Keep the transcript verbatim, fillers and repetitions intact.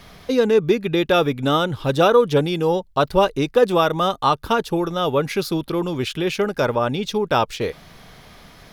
AI અને big data વિજ્ઞાન હજારો જનીનો અથવા એક જ વારમાં આખા છોડના વંશસૂત્રોનું વિશ્લેષણ કરવાની છૂટ આપશે.